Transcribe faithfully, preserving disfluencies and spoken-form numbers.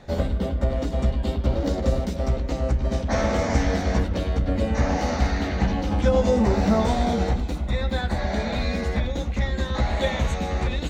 Going home, and that's me, still cannot rest.